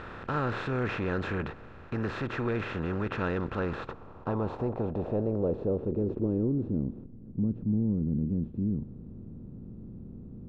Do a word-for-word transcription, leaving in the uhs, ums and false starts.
Ah, sir, she answered. In the situation in which I am placed, I must think of defending myself against my own self, much more than against you.